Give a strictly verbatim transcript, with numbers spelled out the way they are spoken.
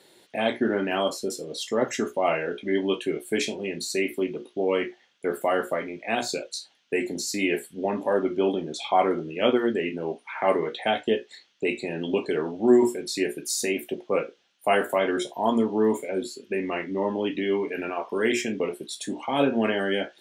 accurate analysis of a structure fire to be able to efficiently and safely deploy their firefighting assets. They can see if one part of the building is hotter than the other. They know how to attack it. They can look at a roof and see if it's safe to put firefighters on the roof as they might normally do in an operation, but if it's too hot in one area,